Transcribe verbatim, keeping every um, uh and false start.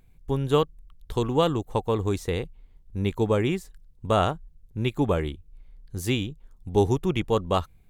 দ্বীপপুঞ্জত থলুৱা লোকসকল হৈছে নিকোবাৰিজ বা নিকোবাৰী, যি বহুতো দ্বীপত বাস কৰে।